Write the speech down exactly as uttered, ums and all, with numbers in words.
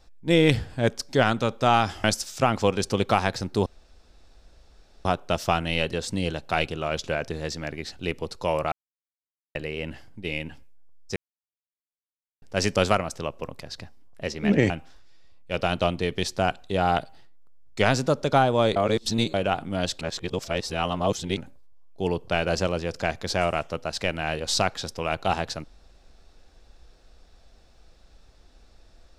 Niin, että kyllähän tota, Frankfurtista tuli kahdeksantuhatta fania, että jos niille kaikilla olisi lyöty esimerkiksi liput kouraliin, niin tai sitten olisi varmasti loppunut kesken esimerkiksi niin. Jotain ton tyyppistä. Ja kyllähän se totta kai voi käydä myös Face ja Alamausin kuluttajia tai sellaisia, jotka ehkä seuraa tätä skeneä, jos Saksassa tulee kahdeksan